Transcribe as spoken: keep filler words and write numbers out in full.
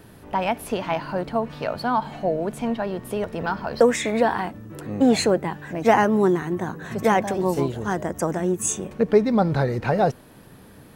第一次係去 Tokyo， 所以我好清楚要知道點樣去。都是熱愛藝術的、嗯、熱愛木蘭的、熱愛中國文化的，走到一起。你俾啲問題嚟睇下。